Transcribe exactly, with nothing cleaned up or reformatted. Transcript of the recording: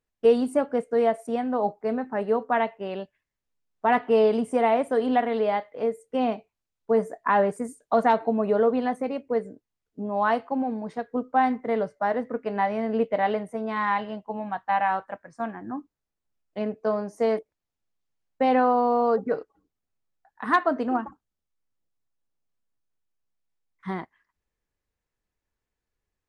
qué hice o qué estoy haciendo o qué me falló para que él, para que él hiciera eso. Y la realidad es que, pues, a veces, o sea, como yo lo vi en la serie, pues, no hay como mucha culpa entre los padres porque nadie literal enseña a alguien cómo matar a otra persona, ¿no? Entonces, pero yo, ajá, continúa. Ajá.